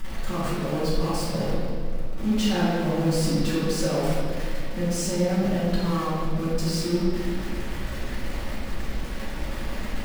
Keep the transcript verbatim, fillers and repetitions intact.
comfortable as possible. Each had a lonely seat to himself, and Sam and Tom went to sleep.